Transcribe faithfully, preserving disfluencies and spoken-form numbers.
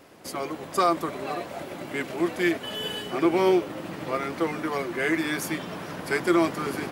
చాలా ఉత్సాహంతో ఉన్నారు. మీ పూర్తి అనుభవం వారంతా ఉండి వాళ్ళని గైడ్ చేసి చైతన్యవంతం చేసి